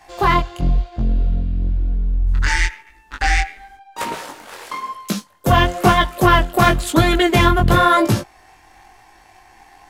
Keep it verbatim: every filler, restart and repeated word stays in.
Quack. Quack, quack, quack, quack, swimming down the pond.